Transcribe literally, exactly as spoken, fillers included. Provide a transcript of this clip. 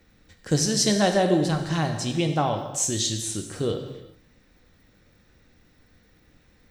可是现在在路上看，即便到此时此刻，